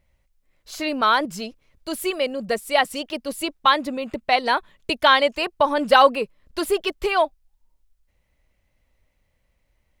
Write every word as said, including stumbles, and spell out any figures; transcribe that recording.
ਸ੍ਰੀਮਾਨ ਜੀ, ਤੁਸੀਂ ਮੈਨੂੰ ਦੱਸਿਆ ਸੀ ਕੀ ਤੁਸੀਂ ਪੰਜ ਮਿੰਟ ਪਹਿਲਾਂ ਟਿਕਾਣੇ 'ਤੇ ਪਹੁੰਚ ਜਾਓਗੇ। ਤੁਸੀਂ ਕਿੱਥੇ ਹੋ?